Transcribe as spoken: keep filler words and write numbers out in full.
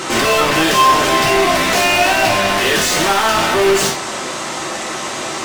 It's my first